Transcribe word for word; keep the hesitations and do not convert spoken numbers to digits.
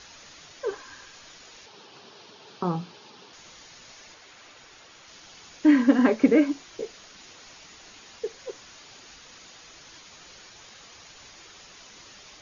어. 아, 그래?